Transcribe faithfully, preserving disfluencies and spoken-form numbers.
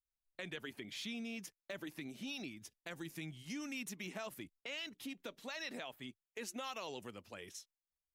And everything she needs, everything he needs, everything you need to be healthy and keep the planet healthy is not all over the place.